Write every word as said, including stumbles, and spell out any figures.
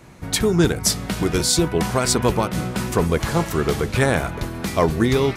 Two minutes with a simple press of a button from the comfort of the cab. A real